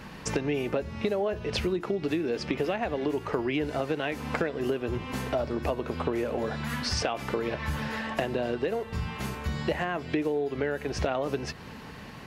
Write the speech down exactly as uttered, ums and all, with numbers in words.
than me, but you know what? It's really cool to do this because I have a little Korean oven. I currently live in uh, the Republic of Korea or South Korea, and uh, they don't have big old American style ovens.